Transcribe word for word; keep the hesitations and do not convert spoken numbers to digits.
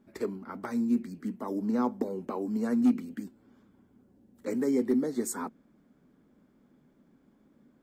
tem abanye bibi ba omi abon ba omi anye bibi ene ye de measures